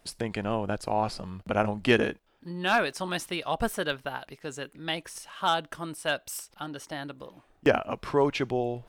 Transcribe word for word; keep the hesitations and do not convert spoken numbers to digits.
thinking, oh, that's awesome, but I don't get it. No, it's almost the opposite of that because it makes hard concepts understandable. Yeah, approachable,